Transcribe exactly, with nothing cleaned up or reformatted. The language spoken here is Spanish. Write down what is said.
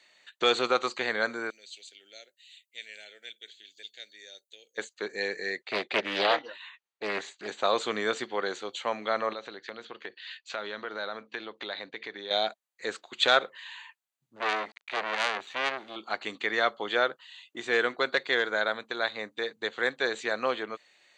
Todos esos datos que generan desde nuestro celular generaron el perfil del candidato espe- eh, eh, que quería es- Estados Unidos, y por eso Trump ganó las elecciones, porque sabían verdaderamente lo que la gente quería escuchar, de quería decir, a quién quería apoyar, y se dieron cuenta que verdaderamente la gente de frente decía, no, yo no